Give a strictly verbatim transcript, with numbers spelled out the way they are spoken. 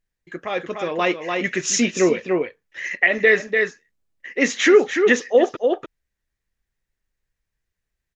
you could probably put to the light, light, you could see you through see it. Through it. And there's, there's, it's true. It's true. Just open, open.